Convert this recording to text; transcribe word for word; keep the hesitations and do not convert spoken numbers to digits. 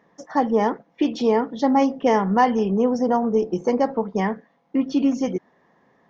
Australiens, Fidjiens, Jamaïcains, Malais, Néo-Zélandais et Singapouriens utilisaient des